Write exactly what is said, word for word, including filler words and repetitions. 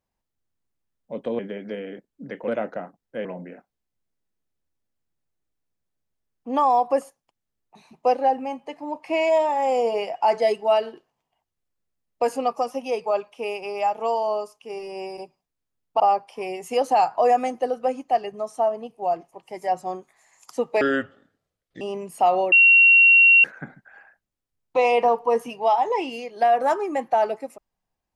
o todo de, de, de Colombia acá, de Colombia? No, pues, pues realmente como que eh, allá igual, pues uno conseguía igual que eh, arroz, que pa, que sí, o sea, obviamente los vegetales no saben igual porque allá son súper sin sabor. Pero pues igual ahí, la verdad me inventaba lo que fue.